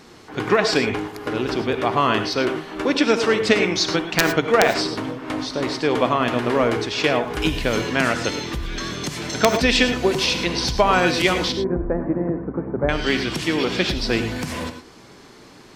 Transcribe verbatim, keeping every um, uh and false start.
progressing, but a little bit behind. So which of the three teams can progress or stay still behind on the road to Shell Eco Marathon? A competition which inspires young students, engineers to push the boundaries of fuel efficiency